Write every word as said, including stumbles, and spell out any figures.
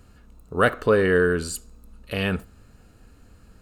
rec players and